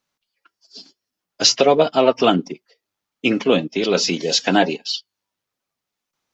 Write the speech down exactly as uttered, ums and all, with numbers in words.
Es troba a l'Atlàntic, incloent-hi les illes Canàries.